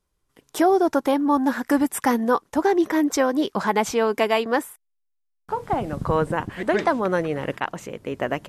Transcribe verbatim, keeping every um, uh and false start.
郷土と天文の博物館の戸上館長にお話を伺います。今回の講座、どういったものになるか教えていただけ